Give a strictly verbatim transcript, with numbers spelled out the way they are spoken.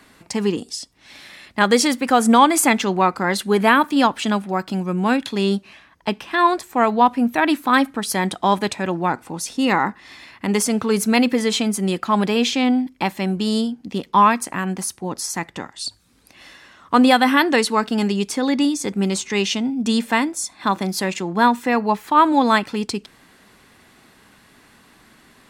activities. Now, this is because non-essential workers without the option of working remotely account for a whopping thirty-five percent of the total workforce here. And this includes many positions in the accommodation, F and B, the arts, and the sports sectors. On the other hand, those working in the utilities, administration, defense, health and social welfare were far more likely to